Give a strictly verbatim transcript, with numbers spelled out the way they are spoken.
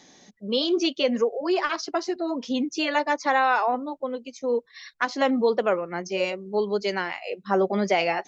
Main যে কেন্দ্র ওই আশেপাশে তো ঘিঞ্চি এলাকা ছাড়া অন্য কোনো কিছু আসলে আমি বলতে পারবো না যে বলবো যে না ভালো কোনো জায়গা আছে।